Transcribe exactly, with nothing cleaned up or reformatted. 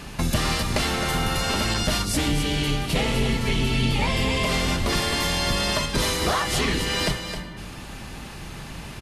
C K B A. Love you.